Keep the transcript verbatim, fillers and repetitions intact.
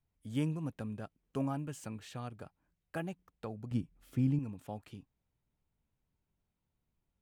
ꯌꯦꯡꯕ ꯃꯇꯝꯗ ꯇꯣꯉꯥꯟꯕ ꯁꯪꯁꯥꯔꯒ ꯀꯟꯅꯦꯛ ꯇꯧꯕꯒꯤ ꯐꯤꯂꯤꯡ ꯑꯃ ꯐꯥꯎꯈꯤ꯫